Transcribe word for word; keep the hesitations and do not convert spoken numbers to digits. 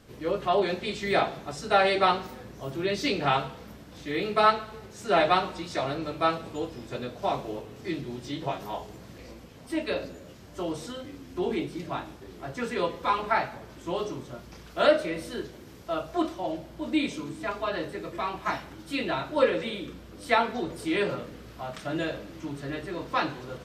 由桃园地区啊啊四大黑帮哦，竹联信堂、雪鹰帮、四海帮及小人门帮所组成的跨国运毒集团哦。这个走私毒品集团啊，就是由帮派所组成，而且是呃不同不隶属相关的这个帮派，竟然为了利益相互结合啊，成了组成了这个贩毒的